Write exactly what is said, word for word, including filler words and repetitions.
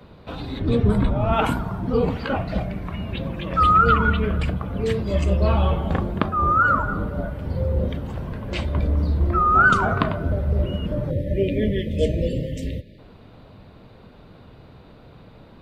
นี่ไม่มีคนเลย